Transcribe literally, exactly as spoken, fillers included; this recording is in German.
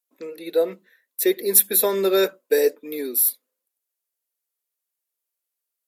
Liedern zählt insbesondere "Bad News".